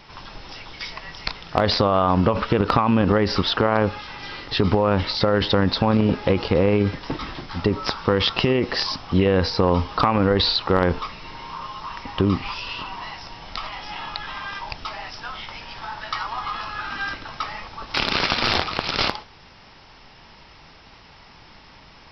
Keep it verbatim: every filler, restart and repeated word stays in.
Alright, so um, don't forget to comment, rate, subscribe. It's your boy Surge thirty twenty, aka Addicted to Fresh Kicks. Yeah, so comment, rate, subscribe. Deuce.